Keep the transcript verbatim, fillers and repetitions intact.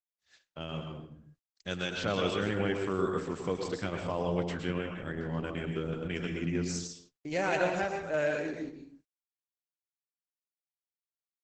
Um, and then Shiloh, is there any way for, for folks to kind of follow what you're doing? Are you on any of the, any of the medias? Yeah, I don't have, uh,